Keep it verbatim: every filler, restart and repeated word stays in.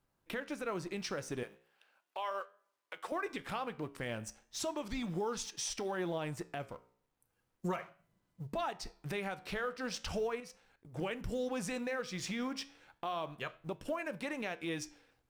characters that I was interested in are, according to comic book fans, some of the worst storylines ever. Right. But they have characters, toys. Gwenpool was in there. She's huge. Um, yep. The point I'm getting at is